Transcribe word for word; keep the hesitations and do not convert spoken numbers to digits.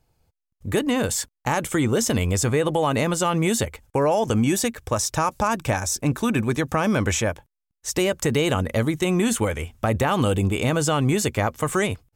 Good news. Ad-free listening is available on Amazon Music for all the music plus top podcasts included with your Prime membership. Stay up to date on everything newsworthy by downloading the Amazon Music app for free